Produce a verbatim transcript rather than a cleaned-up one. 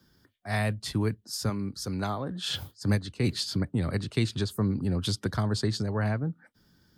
add to it some some knowledge, some education, some you know education just from you know just the conversation that we're having.